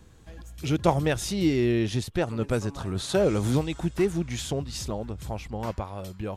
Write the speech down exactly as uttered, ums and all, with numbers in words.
Je t'en remercie et j'espère ne pas être le seul. Vous en écoutez, vous, du son d'Islande, franchement, à part euh, Björk?